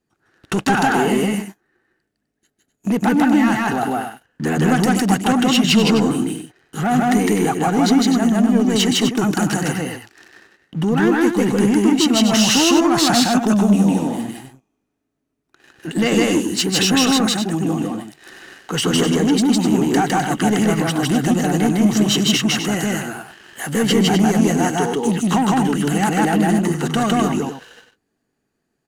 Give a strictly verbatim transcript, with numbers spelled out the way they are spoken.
Totale? Ne parla acqua della durata di quattordici giorni, durante la Quaresima del millenovecentoottantatré. Durante quel periodo ricevevamo solo la Santa Comunione. Lei riceve solo la Santa Comunione. Questo ci ha visto mi ha aiutato a capire che la nostra vita veramente non finisce sulla terra. La Vergine Maria mi ha dato il compito di preparare l'anima del purgatorio.